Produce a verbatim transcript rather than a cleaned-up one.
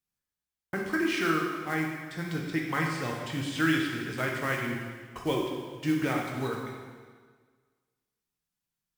I'm pretty sure I tend to take myself too seriously as I try to, quote, do God's work.